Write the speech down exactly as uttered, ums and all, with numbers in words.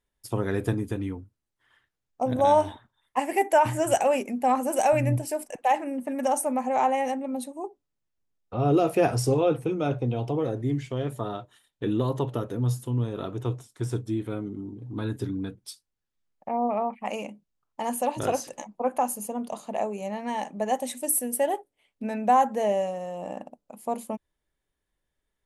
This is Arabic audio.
اتفرج عليه تاني تاني يوم. الله. آه. على فكره انت محظوظ قوي، انت محظوظ قوي ان انت شفت، انت عارف ان الفيلم ده اصلا محروق عليا قبل ما اشوفه. اه لا، فيها اصل هو الفيلم كان يعتبر قديم شويه، فاللقطه بتاعت ايما ستون وهي رقبتها بتتكسر دي فاهم، مالت النت. اه اه حقيقة. انا الصراحة اتفرجت بس اتفرجت على السلسلة متأخر قوي، يعني انا بدأت اشوف السلسلة من بعد فار فروم.